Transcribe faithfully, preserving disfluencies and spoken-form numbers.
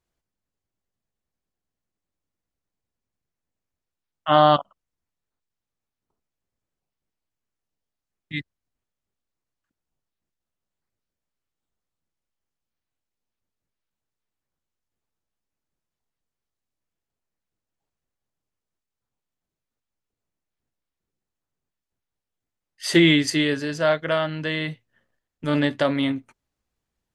Ah, sí, sí, sí, es esa grande donde también